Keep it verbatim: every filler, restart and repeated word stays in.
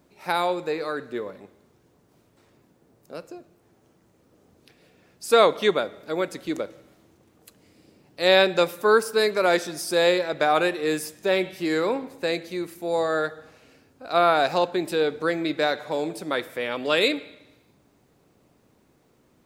how they are doing. That's it. So, Cuba. I went to Cuba. And the first thing that I should say about it is thank you. Thank you for uh, helping to bring me back home to my family.